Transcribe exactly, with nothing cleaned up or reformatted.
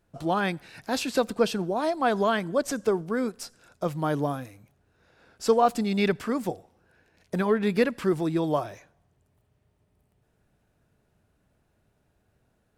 lying, ask yourself the question, why am I lying? What's at the root of my lying? So often you need approval. In order to get approval, you'll lie.